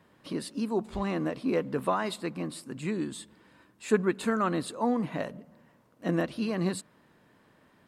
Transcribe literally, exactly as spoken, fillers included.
his evil plan that he had devised against the Jews should return on his own head, and that he and his